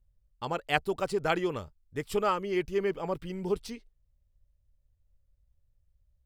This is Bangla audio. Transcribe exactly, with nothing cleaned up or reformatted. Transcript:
আমার এত কাছে দাঁড়িয়ো না! দেখছো না আমি এটিএমে আমার পিন ভরছি?